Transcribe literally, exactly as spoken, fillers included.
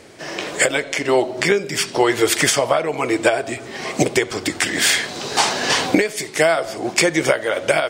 Ela criou grandes coisas que salvaram a humanidade em tempos de crise. Nesse caso, o que é desagradável